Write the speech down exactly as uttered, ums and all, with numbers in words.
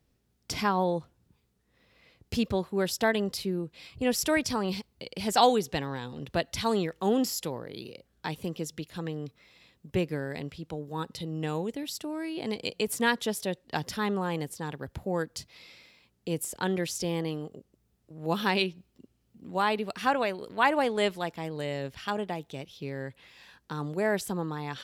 tell people who are starting to, you know, storytelling has always been around, but telling your own story, I think, is becoming bigger, and people want to know their story. And it, it's not just a, a timeline. It's not a report. It's understanding why, why do, how do I, why do I live like I live? How did I get here? Um, where are some of my